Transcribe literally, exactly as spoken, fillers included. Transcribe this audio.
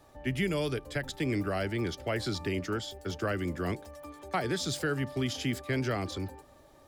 Did you know that texting and driving is twice as dangerous as driving drunk? Hi, this is Fairview Police Chief Ken Johnson.